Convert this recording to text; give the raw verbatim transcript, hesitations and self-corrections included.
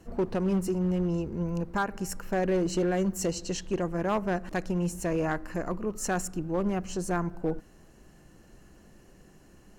To między innymi parki, skwery, zieleńce, ścieżki rowerowe, takie miejsca jak Ogród Saski, Błonia przy Zamku.